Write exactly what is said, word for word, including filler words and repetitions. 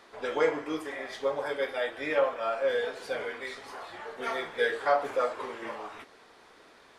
The way we do things is when we have an idea on our heads and we need, we need the capital to